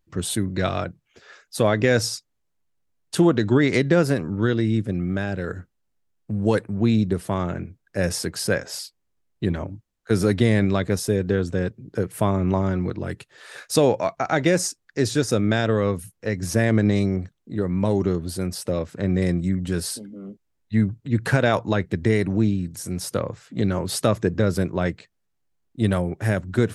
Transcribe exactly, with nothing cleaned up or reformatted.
pursue God. So I guess to a degree, it doesn't really even matter what we define as success, you know, because again, like I said, there's that, that fine line with like, so I guess it's just a matter of examining your motives and stuff. And then you just, mm-hmm. you, you cut out like the dead weeds and stuff, you know, stuff that doesn't like, you know, have good